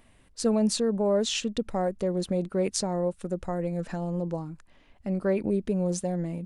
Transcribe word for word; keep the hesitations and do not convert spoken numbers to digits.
So when Sir Bors should depart, there was made great sorrow for the parting of Helin le Blanc, and great weeping was there made.